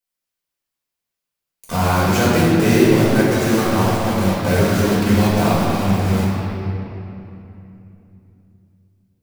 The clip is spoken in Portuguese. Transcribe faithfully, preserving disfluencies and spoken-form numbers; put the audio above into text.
Ah, eu já tentei, mas não é Vila Nova, não. Era um jogo que rodava.